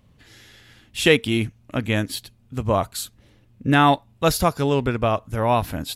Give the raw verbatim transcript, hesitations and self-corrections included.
shaky against the Bucs. Now, let's talk a little bit about their offense.